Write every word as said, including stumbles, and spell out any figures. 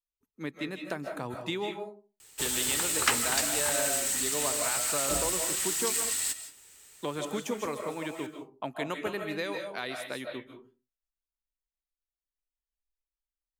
me tiene tan cautivo que leyendas legendarias, Diego Barraza, todos los que escucho, los escucho pero los pongo en YouTube. Aunque no pelee el video, ahí está YouTube.